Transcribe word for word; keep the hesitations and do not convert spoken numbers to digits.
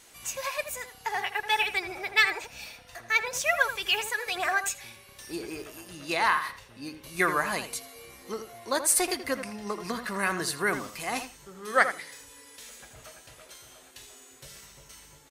Two heads uh, are better than none. I'm sure we'll figure something out. Y yeah, y you're right. L let's take a good l look around this room, okay? Right.